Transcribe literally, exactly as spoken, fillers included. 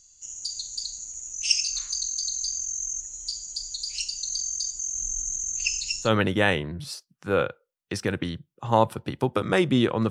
So many games that it's going to be hard for people, but maybe on the